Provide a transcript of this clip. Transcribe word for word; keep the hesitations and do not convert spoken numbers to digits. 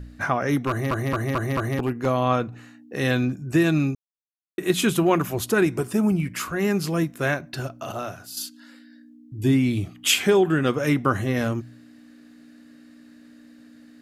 how Abraham, Abraham, Abraham to God, and then it's just a wonderful study. But then when you translate that to us, the children of Abraham,